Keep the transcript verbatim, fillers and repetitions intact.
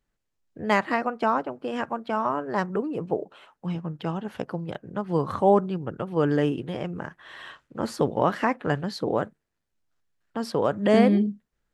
Nạt hai con chó, trong khi hai con chó làm đúng nhiệm vụ. Ôi, hai con chó đó phải công nhận nó vừa khôn nhưng mà nó vừa lì nữa em mà. Nó sủa khách là nó sủa nó sủa đến, Ừ.